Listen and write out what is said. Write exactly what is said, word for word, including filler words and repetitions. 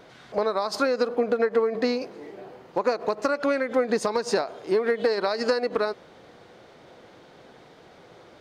మన రాష్ట్రం ఎదుర్కొంటున్నటువంటి ఒక కొత్త రకమైనటువంటి సమస్య ఏమిటంటే రాజధాని ప్రా